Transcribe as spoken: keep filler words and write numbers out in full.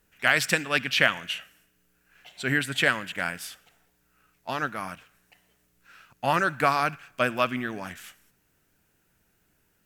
Guys tend to like a challenge. So here's the challenge, guys. Honor God. Honor God by loving your wife.